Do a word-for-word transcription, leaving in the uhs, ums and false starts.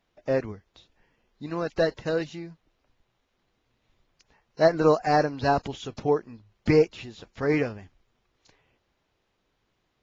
Edwards. You know what that tells you? That little Adam's apple supporting bitch is afraid of him.